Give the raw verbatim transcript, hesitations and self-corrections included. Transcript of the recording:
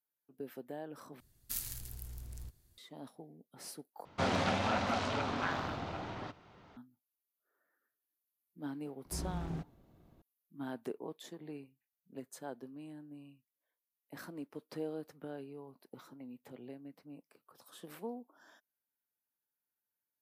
בוודאי לחבר שאנחנו עסוק. מה אני רוצה, מה הדעות שלי, לצד מי אני, איך אני פותרת בעיות, איך אני מתעלמת מ... תחשבו